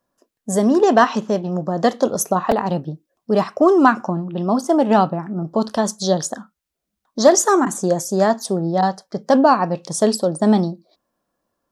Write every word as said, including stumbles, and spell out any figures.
زميلة باحثة بمبادرة الإصلاح العربي، ورح كون معكم بالموسم الرابع من بودكاست جلسة. جلسة مع سياسيات سوريات بتتبع عبر تسلسل زمني